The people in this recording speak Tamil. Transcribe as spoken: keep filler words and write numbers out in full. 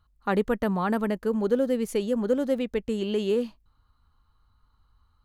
அடிபட்ட மாணவனுக்கு முதலுதவி செய்ய முதலுதவி பெட்டி இல்லையே